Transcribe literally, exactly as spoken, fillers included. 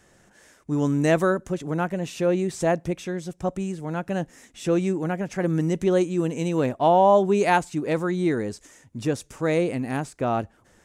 We will never push. We're not going to show you sad pictures of puppies. We're not going to show you. We're not going to try to manipulate you in any way. All we ask you every year is just pray and ask God,